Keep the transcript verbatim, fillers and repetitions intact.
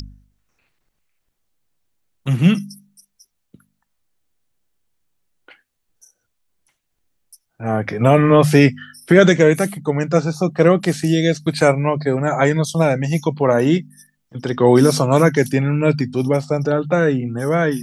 Ujú. Ah, ok. No, no, no, sí. Fíjate que ahorita que comentas eso, creo que sí llegué a escuchar, ¿no? Que una, hay una zona de México por ahí, entre Coahuila y Sonora, que tienen una altitud bastante alta y neva y